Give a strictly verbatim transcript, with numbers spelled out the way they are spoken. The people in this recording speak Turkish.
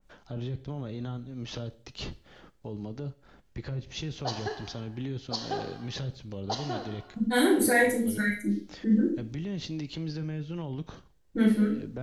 arayacaktım ama inan müsaitlik olmadı. Birkaç bir şey soracaktım sana. Biliyorsun e, müsaitsin bu arada değil mi? Direkt Ha, müsaitim, konuşalım. müsaitim. Hı hı. Ya biliyorsun şimdi ikimiz de mezun olduk. Hı hı. E, ben